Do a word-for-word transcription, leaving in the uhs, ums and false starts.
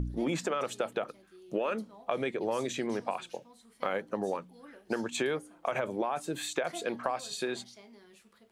least amount of stuff done. One, I would make it long as humanly possible. All right, number one. Number two, I would have lots of steps and processes